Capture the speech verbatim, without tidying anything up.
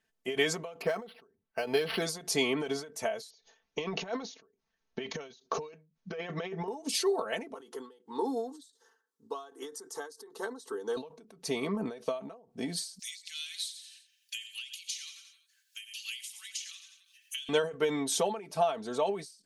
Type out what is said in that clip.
It is about chemistry. And this is a team that is a test in chemistry. Because could they have made moves? Sure, anybody can make moves, but it's a test in chemistry. And they looked at the team and they thought, no, these these guys, they like each other. They play for each other. And there have been so many times, there's always